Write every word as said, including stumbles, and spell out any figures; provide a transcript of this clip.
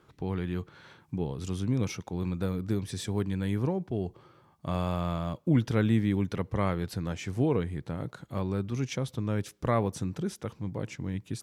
поглядів. Бо зрозуміло, що коли ми дивимося сьогодні на Європу, ультраліві, ультраправі – це наші вороги, так? Але дуже часто навіть в правоцентристах ми бачимо якісь